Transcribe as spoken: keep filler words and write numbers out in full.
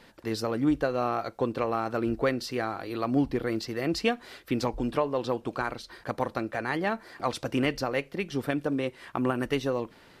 des de la lluita de, contra la delinqüència i la multireincidència, fins al control dels autocars que porten canalla, els patinets elèctrics, ho fem també amb la neteja del